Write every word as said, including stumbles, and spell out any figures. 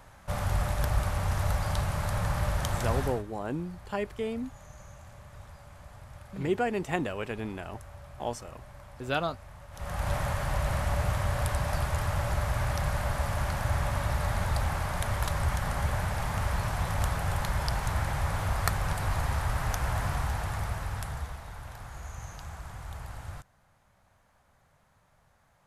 Zelda one type game? Made by Nintendo, which I didn't know. Also. Is that on...